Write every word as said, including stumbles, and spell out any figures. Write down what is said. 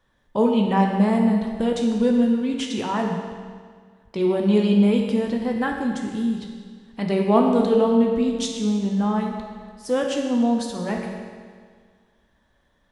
Only nine men and thirteen women reached the island. They were nearly naked and had nothing to eat, and they wandered along the beach during the night, searching amongst the wreckage.